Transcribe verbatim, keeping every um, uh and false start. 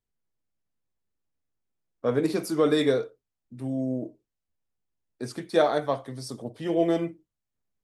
Weil wenn ich jetzt überlege, du, es gibt ja einfach gewisse Gruppierungen,